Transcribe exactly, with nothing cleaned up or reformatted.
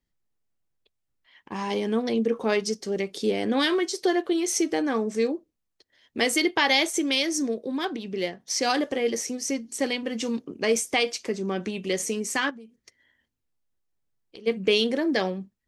Ah, eu não lembro qual editora que é. Não é uma editora conhecida, não, viu? Mas ele parece mesmo uma Bíblia. Você olha pra ele assim, você, você lembra de um- da estética de uma Bíblia, assim, sabe? Ele é bem grandão.